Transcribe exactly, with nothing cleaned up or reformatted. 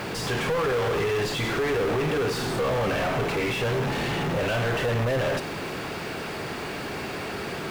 This tutorial is to create a Windows Phone application in under ten minutes.